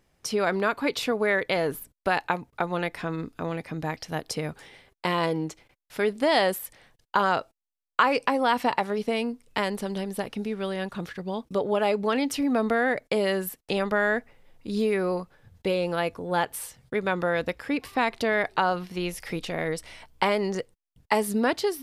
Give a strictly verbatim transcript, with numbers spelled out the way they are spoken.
too. I'm not quite sure where it is, but I, I want to come, I want to come back to that too. And for this, uh, I, I laugh at everything, and sometimes that can be really uncomfortable. But what I wanted to remember is, Amber, you being like, let's remember the creep factor of these creatures. And as much as